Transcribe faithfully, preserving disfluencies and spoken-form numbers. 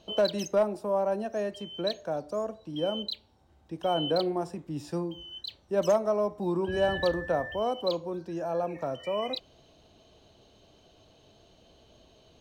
Tadi bang, suaranya kayak ciblek, gacor, diam di kandang masih bisu. Ya bang, kalau burung yang baru dapat walaupun di alam gacor